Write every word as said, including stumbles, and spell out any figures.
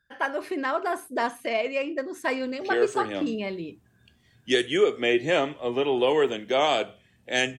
Tá no final da, da série e ainda não saiu nenhuma pipoquinha ali. Yet you have made him a little lower than God, and